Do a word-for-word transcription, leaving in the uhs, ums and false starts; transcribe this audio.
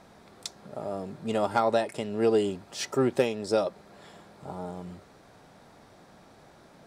um, you know, how that can really screw things up. Um,